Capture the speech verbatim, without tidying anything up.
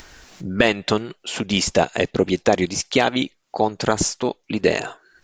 Benton, sudista e proprietario di schiavi, contrastò l'idea.